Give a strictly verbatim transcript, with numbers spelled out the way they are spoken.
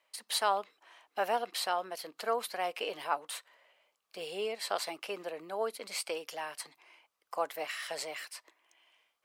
Het is een psalm, maar wel een psalm met een troostrijke inhoud. De Heer zal zijn kinderen nooit in de steek laten, kortweg gezegd.